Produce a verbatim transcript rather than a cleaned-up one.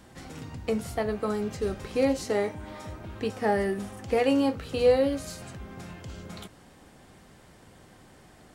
instead of going to a piercer, because getting it pierced